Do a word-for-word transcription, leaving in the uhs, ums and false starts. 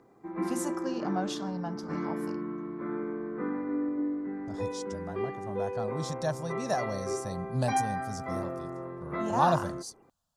physically, emotionally, and mentally healthy. I just turned my microphone back on. We should definitely be that way, as to say mentally and physically healthy for yeah. a lot of things.